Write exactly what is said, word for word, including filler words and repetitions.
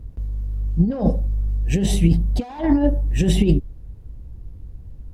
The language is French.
Non, je suis calme, je suis